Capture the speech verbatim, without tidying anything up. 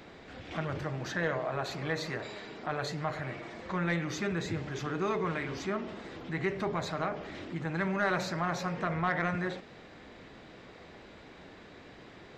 a nuestros museos, a las iglesias, a las imágenes, con la ilusión de siempre, sobre todo con la ilusión de que esto pasará y tendremos una de las Semanas Santas más grandes